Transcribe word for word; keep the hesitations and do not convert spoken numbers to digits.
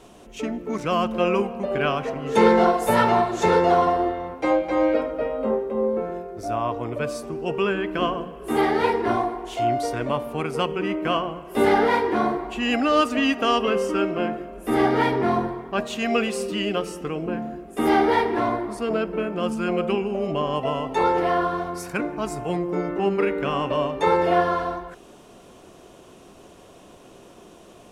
Čím kuřátka louku krášlí žlutou, samou žlutou. Záhon vestu obléká zelenou, čím semafor zabliká zelenou, čím nás vítá v lese mech zelenou, a čím listí na stromech zelenou, z nebe na zem dolů mává modrá, z chrb a zvonků pomrkává modrá.